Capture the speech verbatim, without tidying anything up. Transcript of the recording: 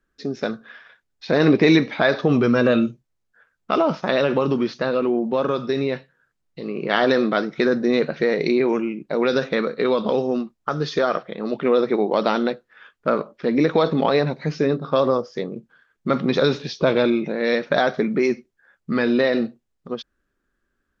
عشرين سنة، عشان بتقلب حياتهم بملل. خلاص عيالك برضو بيشتغلوا بره الدنيا، يعني عالم بعد كده الدنيا يبقى فيها ايه، واولادك هيبقى ايه وضعهم محدش يعرف يعني. ممكن اولادك يبقوا بعاد عنك، ف- فيجي لك وقت معين هتحس ان انت خلاص يعني ما مش قادر تشتغل، آه، فقاعد في البيت ملان.